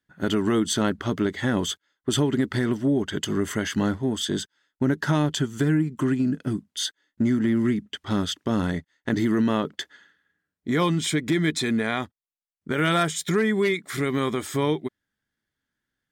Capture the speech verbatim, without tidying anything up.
at a roadside public house, was holding a pail of water to refresh my horses when a cart of very green oats, newly reaped, passed by, and he remarked, "Yon's for Gimmerton now. They're a last three week from other folk."